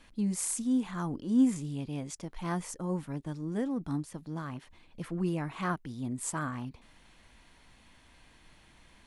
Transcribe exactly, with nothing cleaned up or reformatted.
You see how easy it is to pass over the little bumps of life if we are happy inside.